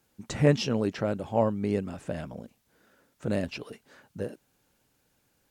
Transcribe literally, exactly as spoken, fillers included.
intentionally tried to harm me and my family financially. That